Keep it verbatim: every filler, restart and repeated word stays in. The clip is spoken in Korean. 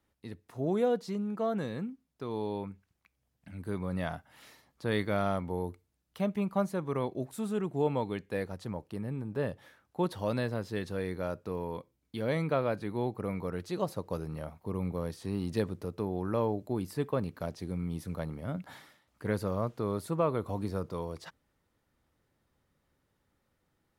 이제 보여진 거는 또 그 뭐냐 저희가 뭐 캠핑 컨셉으로 옥수수를 구워 먹을 때 같이 먹긴 했는데 그 전에 사실 저희가 또 여행 가가지고 그런 거를 찍었었거든요. 그런 것이 이제부터 또 올라오고 있을 거니까 지금 이 순간이면. 그래서 또 수박을 거기서도 자...